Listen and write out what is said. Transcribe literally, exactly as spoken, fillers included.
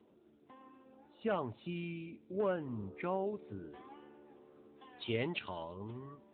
向西问周子，虔诚